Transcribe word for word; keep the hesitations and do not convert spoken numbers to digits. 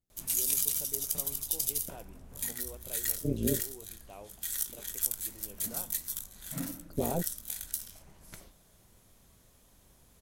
E eu não tô sabendo pra onde correr, sabe? Como eu atrair mais Entendi. pessoas e tal. Será que você conseguiria me ajudar? Claro.